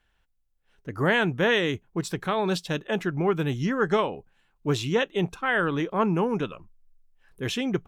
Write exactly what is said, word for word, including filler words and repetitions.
The Grand Bay, which the colonists had entered more than a year ago, was yet entirely unknown to them. There seemed to